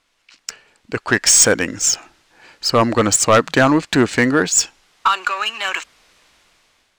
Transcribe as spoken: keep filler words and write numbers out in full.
the quick settings. So I'm going to swipe down with two fingers. Ongoing notif-